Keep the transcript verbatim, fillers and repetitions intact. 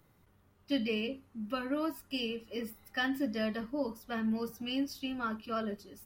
Today, Burrows Cave is considered a hoax by most mainstream archaeologists.